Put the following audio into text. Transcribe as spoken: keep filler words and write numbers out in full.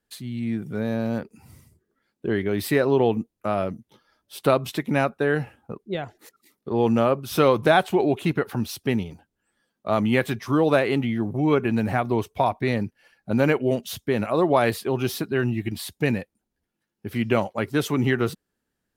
see that. There you go. You see that little uh, stub sticking out there? Yeah. A little nub. So that's what will keep it from spinning. Um, you have to drill that into your wood and then have those pop in, and then it won't spin. Otherwise, it'll just sit there and you can spin it if you don't. Like this one here does.